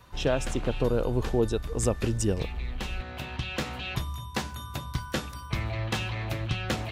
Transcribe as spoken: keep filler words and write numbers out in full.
части, которые выходят за пределы.